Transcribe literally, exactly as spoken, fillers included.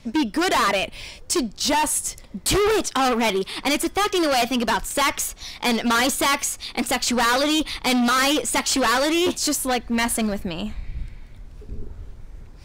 be good at it, to just do it already. And it's affecting the way I think about sex and my sex and sexuality and my sexuality. It's just like messing with me.